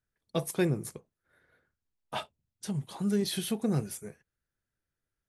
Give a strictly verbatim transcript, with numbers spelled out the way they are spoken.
扱いなんですか？あ、じゃあもう完全に主食なんですね。